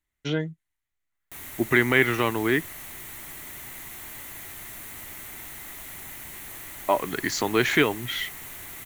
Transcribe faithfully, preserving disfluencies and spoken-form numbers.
O primeiro John Wick. Oh, isso são dois filmes.